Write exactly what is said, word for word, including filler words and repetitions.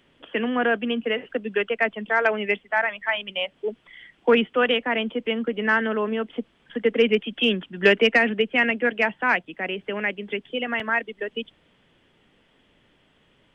Se numără, bineînțeles, că Biblioteca Centrală a Universitară Mihai Eminescu, cu o istorie care începe încă din anul o mie opt sute treizeci și cinci, Biblioteca Județeană Gheorghe Asachi, care este una dintre cele mai mari biblioteci